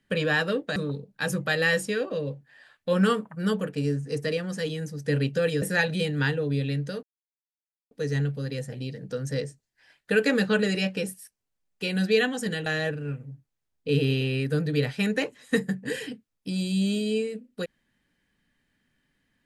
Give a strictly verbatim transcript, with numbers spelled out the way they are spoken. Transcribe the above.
privado a su, a su palacio o, o no, no, porque es- estaríamos ahí en sus territorios. Si es alguien malo o violento, pues ya no podría salir. Entonces, creo que mejor le diría que, es- que nos viéramos en el lugar eh, donde hubiera gente y pues